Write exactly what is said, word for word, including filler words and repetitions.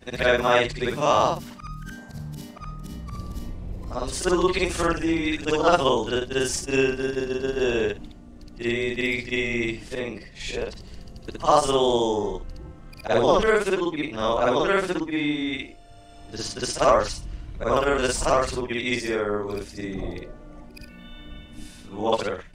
I think I might give up. I'm still looking for the the level, the this the the the the the, the thing. Shit, the puzzle. I wonder if it will be no. I wonder if it will be the the stars. I wonder if the stars will be easier with the water.